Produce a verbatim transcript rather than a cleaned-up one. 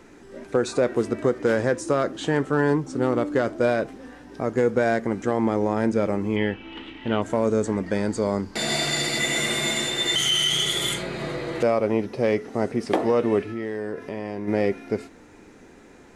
First step was to put the headstock chamfer in, so now that I've got that, I'll go back and I've drawn my lines out on here, and I'll follow those on the bandsaw. Out, I need to take my piece of bloodwood here and make the